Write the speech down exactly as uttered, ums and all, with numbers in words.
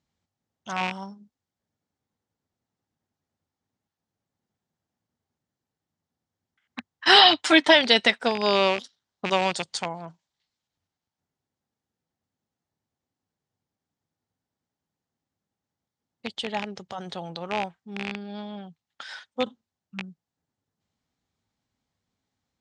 아. 풀타임 재택근무 너무 좋죠. 일 주일에 한두 번 정도로? 음. 저 음.